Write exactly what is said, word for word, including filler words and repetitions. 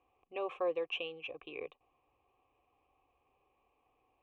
No further change appeared.